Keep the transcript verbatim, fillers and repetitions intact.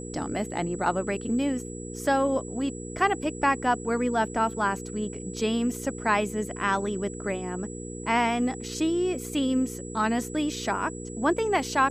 don't miss any Bravo breaking news. So we kind of pick back up where we left off last week. James surprises Allie with Graham, and she seems honestly shocked. One thing that shocked